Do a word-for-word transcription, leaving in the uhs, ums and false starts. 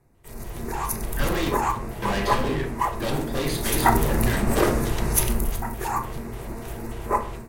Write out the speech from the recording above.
How many did I tell you? Don't play Space War.